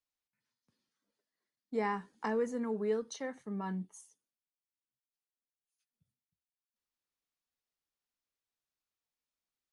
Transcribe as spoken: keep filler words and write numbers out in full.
Yeah, I was in a wheelchair for months.